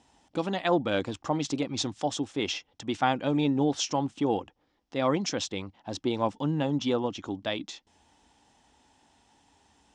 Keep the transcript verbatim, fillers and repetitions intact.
Governor Elberg has promised to get me some fossil fish to be found only in North Strom Fjord. They are interesting as being of unknown geological date.